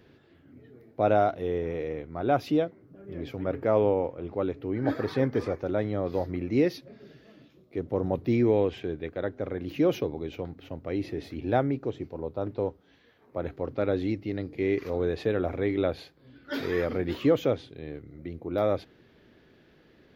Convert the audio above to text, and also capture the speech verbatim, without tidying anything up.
para eh, Malasia. Es un mercado el cual estuvimos presentes hasta el año dos mil diez, que por motivos de carácter religioso, porque son, son países islámicos y por lo tanto para exportar allí tienen que obedecer a las reglas eh, religiosas eh, vinculadas